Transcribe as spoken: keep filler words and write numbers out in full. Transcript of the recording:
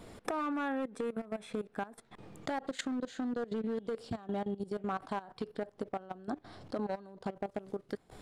তো আমার যে বাবা সেই কাজ। তো এত সুন্দর সুন্দর রিভিউ দেখে আমি আর নিজের মাথা ঠিক রাখতে পারলাম না, তো মন উথাল পাতাল করতে